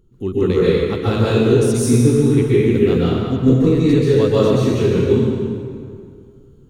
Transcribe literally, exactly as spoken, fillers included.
ഉൾപ്പെടെ അക്കാലത്ത് സിംഗപ്പൂരിൽ കേട്ടിരുന്ന മുപ്പത്തിയഞ്ച് വധശിക്ഷകൾക്കും